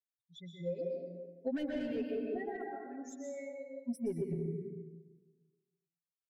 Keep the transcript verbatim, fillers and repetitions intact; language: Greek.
στο σι πι έι, που μέχρι εκεί πέρα αποτελούσε μυστήριο.